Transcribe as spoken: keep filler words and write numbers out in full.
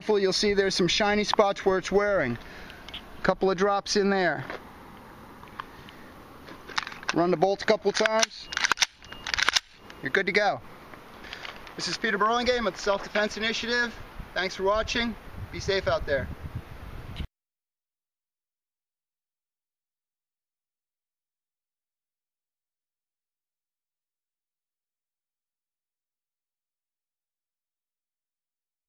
You'll see there's some shiny spots where it's wearing. A couple of drops in there. Run the bolts a couple times. You're good to go. This is Peter Burlingame with the Self-Defense Initiative. Thanks for watching. Be safe out there.